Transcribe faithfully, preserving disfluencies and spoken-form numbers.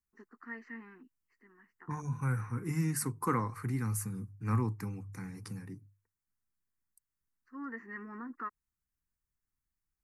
ずっと会社員してました。ああ、はいはい。ええ、そっからフリーランスになろうって思ったんや、いきなり。そうですね、もうなんか、